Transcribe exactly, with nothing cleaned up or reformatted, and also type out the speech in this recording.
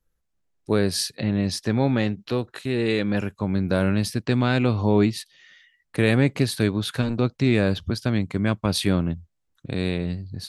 Pues en este momento que me recomendaron este tema de los hobbies, créeme que estoy buscando actividades pues también que me apasionen. Eh,